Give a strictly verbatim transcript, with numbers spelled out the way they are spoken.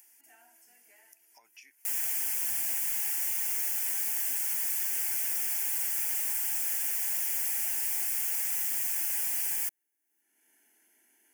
Oggi